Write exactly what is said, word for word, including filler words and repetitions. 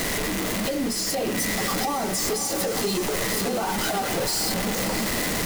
in the state acquired specifically for that purpose.